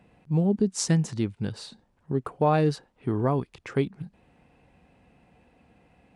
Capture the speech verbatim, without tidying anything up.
Morbid sensitiveness requires heroic treatment.